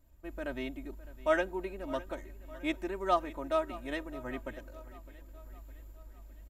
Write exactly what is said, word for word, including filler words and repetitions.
பெற வேண்டியும் பழங்குடியின மக்கள் இத்திருவிழாவை கொண்டாடி இறைவனை வழிபட்டனர்.